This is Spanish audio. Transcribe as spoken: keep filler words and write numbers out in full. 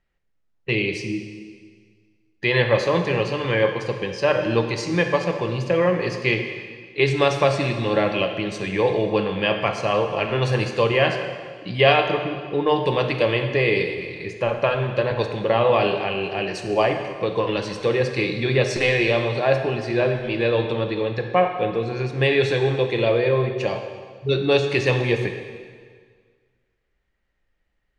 Sí, sí, tienes razón, tienes razón, no me había puesto a pensar. Lo que sí me pasa con Instagram es que es más fácil ignorarla, pienso yo, o bueno, me ha pasado, al menos en historias, y ya creo que uno automáticamente está tan, tan acostumbrado al, al, al swipe pues, con las historias que yo ya sé, digamos, ah, es publicidad y mi dedo automáticamente, pa, entonces es medio segundo que la veo y chao. No, no es que sea muy efectivo.